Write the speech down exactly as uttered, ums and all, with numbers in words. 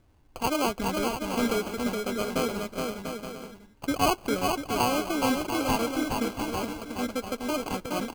Catalog number and date for the to add the add all the ones to the and click the code icon